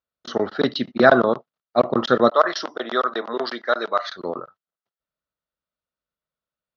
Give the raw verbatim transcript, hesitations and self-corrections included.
solfeig i piano al Conservatori Superior de Música de Barcelona.